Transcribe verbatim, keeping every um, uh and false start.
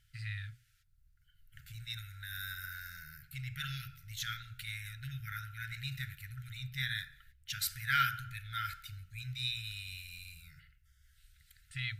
Eh, quindi non eh, quindi però diciamo che dopo ho guardato quella dell'Inter, perché dopo l'Inter ci ha sperato per un attimo, quindi sì,